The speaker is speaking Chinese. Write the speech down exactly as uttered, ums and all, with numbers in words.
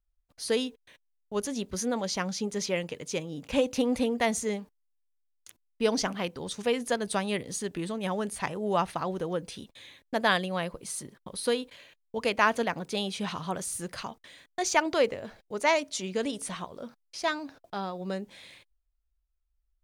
所以我自己不是那么相信这些人给的建议，可以听听，但是不用想太多，除非是真的专业人士，比如说你要问财务啊法务的问题，那当然另外一回事。所以我给大家这两个建议去好好的思考。那相对的，我再举一个例子好了，像呃我们